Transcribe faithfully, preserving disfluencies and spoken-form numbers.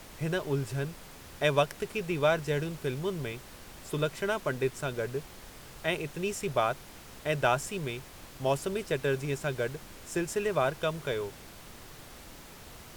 हिन उलझन ऐं वक्त की दीवार जहिड़ियुनि फ़िल्मुनि में सुलक्षणा पंडित सां गॾु ऐं इतनी सी बात ऐं दासी में मौसमी चटर्जीअ सां गॾु सिलसिलेवार कमु कयो।